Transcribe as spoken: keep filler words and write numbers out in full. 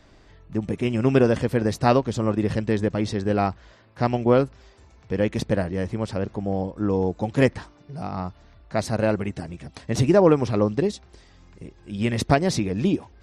de un pequeño número de jefes de Estado, que son los dirigentes de países de la Commonwealth, pero hay que esperar, ya decimos, a ver cómo lo concreta la Casa Real Británica. Enseguida volvemos a Londres, eh, y en España sigue el lío.